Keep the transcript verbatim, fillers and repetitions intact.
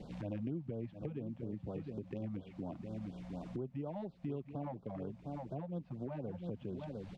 and a new base put in to replace the damaged one. With the all-steel cattle guard, elements of weather such as